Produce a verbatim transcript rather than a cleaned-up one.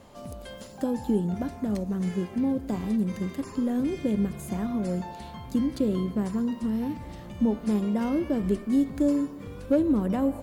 Câu chuyện bắt đầu bằng việc mô tả những thử thách lớn về mặt xã hội, chính trị và văn hóa, một nạn đói và việc di cư với mọi đau khổ